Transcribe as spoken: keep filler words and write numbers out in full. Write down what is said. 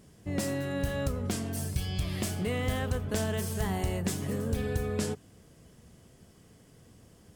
Never thought I'd fly the coop.